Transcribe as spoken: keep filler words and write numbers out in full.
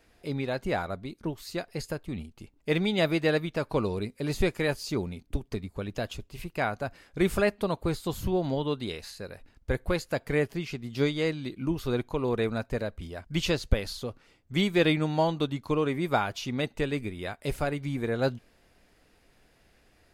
Emirati Arabi, Russia e Stati Uniti. Erminia vede la vita a colori e le sue creazioni, tutte di qualità certificata, riflettono questo suo modo di essere. Per questa creatrice di gioielli l'uso del colore è una terapia. Dice spesso: vivere in un mondo di colori vivaci mette allegria e fa rivivere la